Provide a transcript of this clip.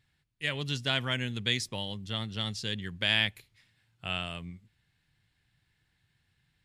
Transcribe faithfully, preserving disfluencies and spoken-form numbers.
Yeah, we'll just dive right into the baseball. John John said you're back. Um,